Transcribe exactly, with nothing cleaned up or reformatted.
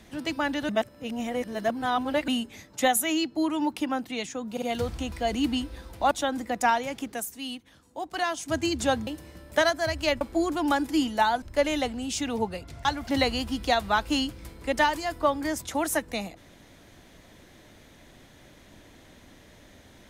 हार्दिक पांड्या तो हैं लदमनाम भी, जैसे ही पूर्व मुख्यमंत्री अशोक गहलोत के करीबी और चंद कटारिया की तस्वीर उपराष्ट्रपति जग तरह तरह के पूर्व मंत्री लाल गले लगनी शुरू हो गई। सवाल उठने लगे कि क्या वाकई कटारिया कांग्रेस छोड़ सकते हैं।